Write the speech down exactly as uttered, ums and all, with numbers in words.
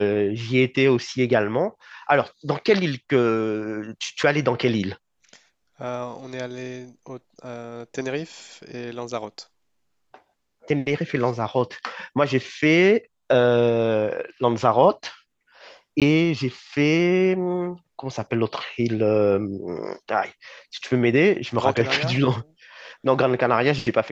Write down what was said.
Euh, j'y étais aussi également. Alors, dans quelle île que tu, tu es allé dans quelle île? Euh, on est allé au euh, Tenerife et Lanzarote. Tenerife et Lanzarote. Moi, j'ai fait euh, Lanzarote et j'ai fait hum, comment s'appelle l'autre île? euh, aïe, si tu veux m'aider, je me Gran rappelle plus Canaria? du nom. Non, Grande Canaria, je l'ai pas fait.